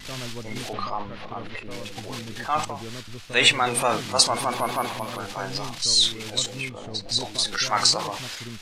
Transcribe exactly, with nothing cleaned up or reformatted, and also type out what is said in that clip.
Programm welche man, was man von von von von von fallen Songs, so ein bisschen Geschmackssache.